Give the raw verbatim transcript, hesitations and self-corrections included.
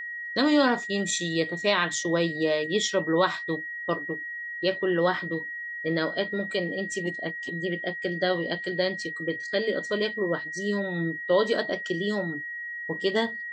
لو يعرف يمشي، يتفاعل شوية، يشرب لوحده برضه، ياكل لوحده. لأن أوقات ممكن انت بتأكل دي بتأكل ده ويأكل ده، انت بتخلي الأطفال ياكلوا لوحديهم، تقعدي اه تأكليهم وكده.